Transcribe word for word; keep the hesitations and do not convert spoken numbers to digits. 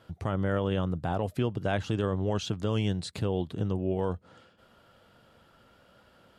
primarily on the battlefield, but actually there were more civilians killed in the war